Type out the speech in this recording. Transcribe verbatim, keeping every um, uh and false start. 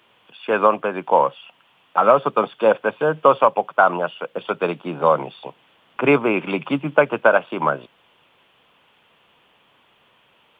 σχεδόν παιδικός. Αλλά όσο τον σκέφτεσαι, τόσο αποκτά μια εσωτερική δόνηση. Κρύβει η γλυκύτητα και τα ραχή μαζί.